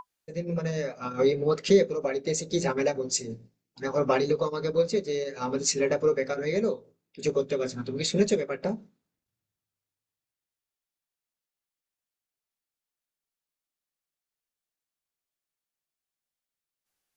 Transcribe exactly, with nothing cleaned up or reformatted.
সেদিন মানে আহ, ওই মদ খেয়ে পুরো বাড়িতে এসে কি ঝামেলা করছে। মানে ওর বাড়ির লোক আমাকে বলছে যে আমাদের ছেলেটা পুরো বেকার হয়ে গেল, কিছু করতে পারছে না। তুমি কি শুনেছো ব্যাপারটা?